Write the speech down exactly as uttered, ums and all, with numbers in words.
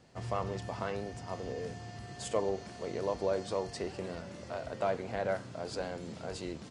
Our family's behind, having to struggle with your love lives, all taking a, a diving header as um, as you